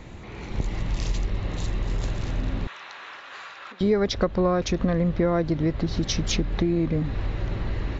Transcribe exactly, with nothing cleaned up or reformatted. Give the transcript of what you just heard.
Девочка плачет на Олимпиаде две тысячи четыре.